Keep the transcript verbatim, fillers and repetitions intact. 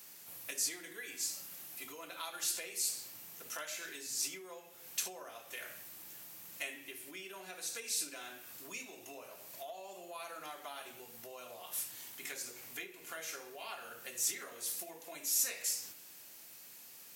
at zero degrees. If you go into outer space, the pressure is zero torr out there. And if we don't have a spacesuit on, we will boil. All the water in our body will boil off because the vapor pressure of water at zero is four point six.